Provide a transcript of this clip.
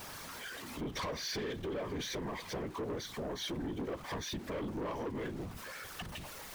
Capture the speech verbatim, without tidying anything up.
Le tracé de la rue Saint-Martin correspond à celui de la principale voie romaine.